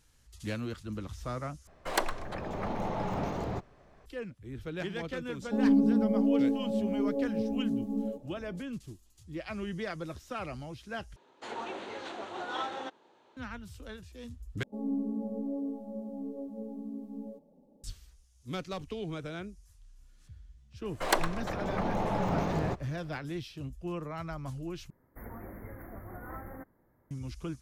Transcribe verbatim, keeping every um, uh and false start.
لأنه يخدم بالخسارة. كان الفلاح إذا كان الفلاح زاد ما هوش تونسي وما يوكلش ولده ولا بنته لأنه يبيع بالخسارة ما هوش لاقي. على السؤال الثاني ما طلبتوه مثلا؟ شوف المسألة هذا علاش نقول رانا ما هوش مشكلة